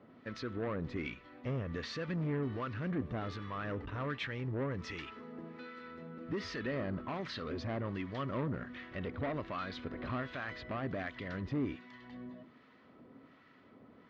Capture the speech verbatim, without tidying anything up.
Comprehensive warranty and a seven-year, one hundred thousand mile powertrain warranty. This sedan also has had only one owner and it qualifies for the Carfax buyback guarantee.